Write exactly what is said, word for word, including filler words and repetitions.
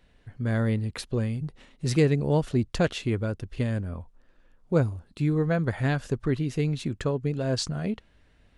Marion explained, is getting awfully touchy about the piano. Well, do you remember half the pretty things you told me last night?